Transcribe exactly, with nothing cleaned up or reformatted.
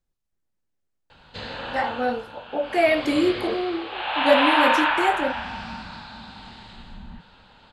Dạ vâng, ok em thấy cũng gần như là chi tiết rồi.